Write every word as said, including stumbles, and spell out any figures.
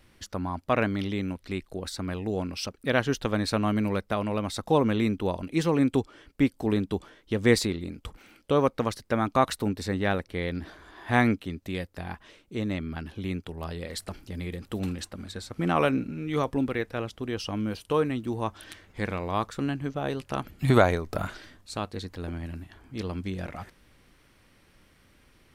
paremmin linnut liikkuessamme luonnossa. Eräs ystäväni sanoi minulle, että on olemassa kolme lintua. On isolintu, pikkulintu ja vesilintu. Toivottavasti tämän kaksituntisen jälkeen hänkin tietää enemmän lintulajeista ja niiden tunnistamisessa. Minä olen Juha Blomberg ja täällä studiossa on myös toinen Juha, herra Laaksonen. Hyvää iltaa. Hyvää iltaa. Saat esitellä meidän illan vieraat.